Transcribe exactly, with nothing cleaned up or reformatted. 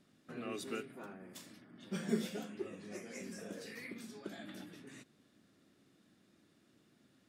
Who knows, but...